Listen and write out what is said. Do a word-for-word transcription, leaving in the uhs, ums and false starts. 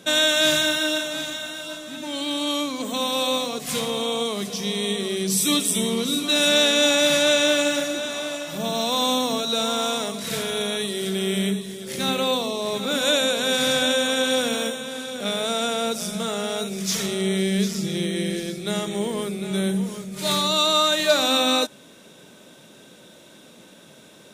موها کی سوزونده حالم خیلی خرابه از من چیزی نمونده